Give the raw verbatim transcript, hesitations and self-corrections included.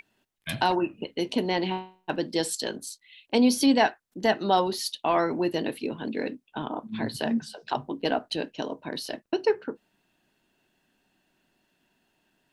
Okay. Uh, we it can then have a distance. And you see that that most are within a few hundred uh, parsecs. Mm-hmm. A couple get up to a kiloparsec, but they're